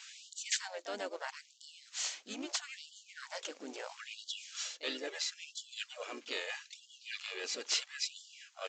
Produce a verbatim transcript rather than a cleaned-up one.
세상을 떠나고 말하는 이유. 이민족이 않았겠군요. 엘리자베스는 이모와 함께 독일교회에서 집에서